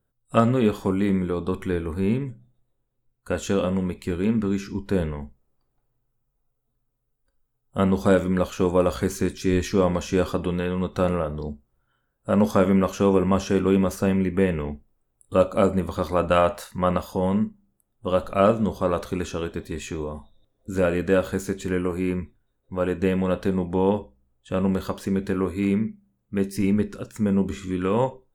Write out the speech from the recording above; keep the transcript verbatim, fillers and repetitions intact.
אנו יכולים להודות לאלוהים כאשר אנו מכירים ברשעותנו. אנו חייבים לחשוב על החסד שישוע המשיח אדוננו נתן לנו. אנו חייבים לחשוב על מה שאלוהים עשה עם ליבנו. רק אז נבחר לדעת מה נכון, ורק אז נוכל להתחיל לשרת את ישוע. זה על ידי החסד של אלוהים, ועל ידי אמונתנו בו, שאנו מחפשים את אלוהים, מציעים את עצמנו בשבילו,